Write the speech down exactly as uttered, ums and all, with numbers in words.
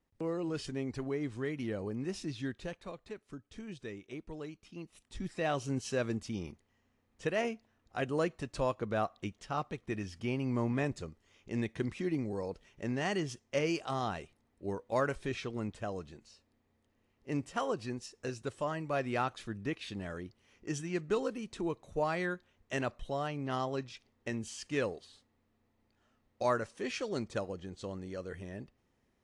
You're listening to Wave Radio, and this is your Tech Talk tip for Tuesday, April eighteenth, two thousand seventeen. Today, I'd like to talk about a topic that is gaining momentum in the computing world, and that is A I, or artificial intelligence. Intelligence, as defined by the Oxford Dictionary, is the ability to acquire and apply knowledge and skills. Artificial intelligence, on the other hand,